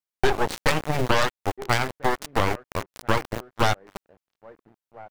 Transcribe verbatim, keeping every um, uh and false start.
It was faintly marked with transparent white, brightly bright, and slightly flat.